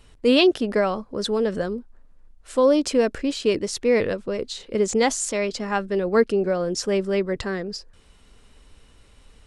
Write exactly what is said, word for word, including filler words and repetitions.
The Yankee girl was one of them, fully to appreciate the spirit of which it is necessary to have been a working girl in slave labor times.